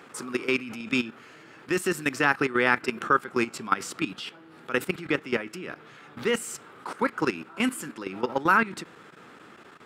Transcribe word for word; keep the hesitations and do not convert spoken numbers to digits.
approximately eighty D B. This isn't exactly reacting perfectly to my speech, but I think you get the idea. This quickly, instantly, will allow you to